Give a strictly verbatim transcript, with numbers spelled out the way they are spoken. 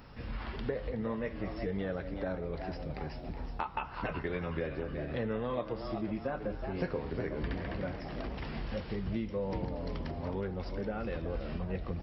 Beh, non è che sia mia la chitarra, l'ho chiesto in prestito. Ah, ah, ah, perché lei non viaggia bene. E non ho la possibilità perché... D'accordo, prego. Grazie. Perché vivo, lavoro in ospedale, allora non mi è consentito.